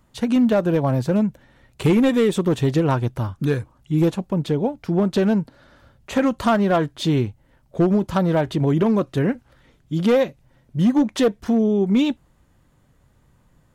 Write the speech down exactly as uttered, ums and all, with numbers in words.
책임자들에 관해서는 개인에 대해서도 제재를 하겠다. 네. 이게 첫 번째고, 두 번째는 최루탄이랄지 고무탄이랄지 뭐 이런 것들, 이게 미국 제품이